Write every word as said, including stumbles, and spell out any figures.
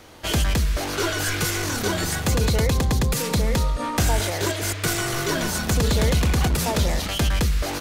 Seizure, seizure, pleasure. Seizure, pleasure.